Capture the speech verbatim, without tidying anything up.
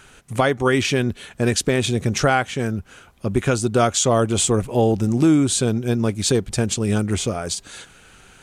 vibration and expansion and contraction uh, because the ducts are just sort of old and loose and, and like you say, potentially undersized.